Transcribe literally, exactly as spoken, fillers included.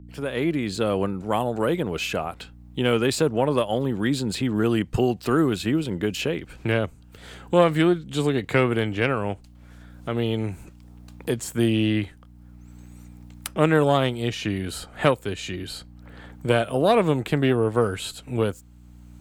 to the eighties uh, when Ronald Reagan was shot. You know, they said one of the only reasons he really pulled through is he was in good shape. Yeah. Well, if you just look at COVID in general, I mean, it's the underlying issues, health issues, that a lot of them can be reversed with